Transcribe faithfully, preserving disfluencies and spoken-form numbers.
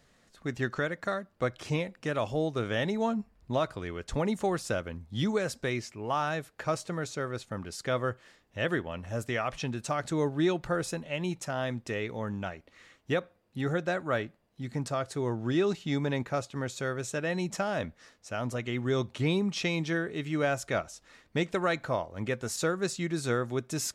with your credit card, but can't get a hold of anyone? Luckily, with twenty-four seven U S-based live customer service from Discover, everyone has the option to talk to a real person anytime, day or night. Yep, you heard that right. You can talk to a real human in customer service at any time. Sounds like a real game changer if you ask us. Make the right call and get the service you deserve with Discover.